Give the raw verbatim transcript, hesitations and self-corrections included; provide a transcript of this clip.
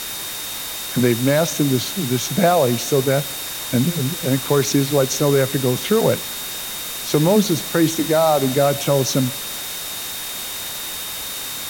And they've massed in this this valley so that, and, and, and of course the Israelites know they have to go through it. So Moses prays to God, and God tells him,